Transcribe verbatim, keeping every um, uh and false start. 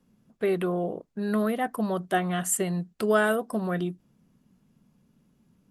pero no era como tan acentuado como el